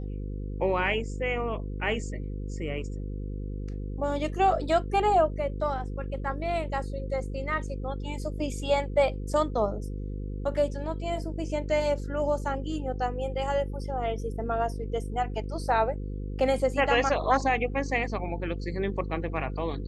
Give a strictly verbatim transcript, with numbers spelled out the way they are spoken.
O Aice o Aice. Sí, Aice. Bueno, yo creo, yo creo que todas, porque también el gastrointestinal, si tú no tienes suficiente, son todos. Porque si tú no tienes suficiente flujo sanguíneo, también deja de funcionar el sistema gastrointestinal, que tú sabes que necesita Pero más. Eso, o sea, yo pensé eso, como que el oxígeno es importante para todo.